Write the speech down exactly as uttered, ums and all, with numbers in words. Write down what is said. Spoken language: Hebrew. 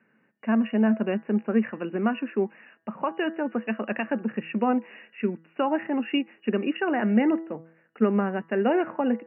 כמה שינה אתה בעצם צריך, אבל זה משהו שהוא פחות או יותר צריך לקחת בחשבון שהוא צורך אנושי, שגם אי אפשר לאמן אותו. כלומר, אתה לא יכול